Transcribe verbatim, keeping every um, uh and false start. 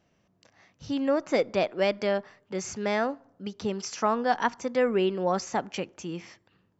He noted that whether the smell became stronger after the rain was subjective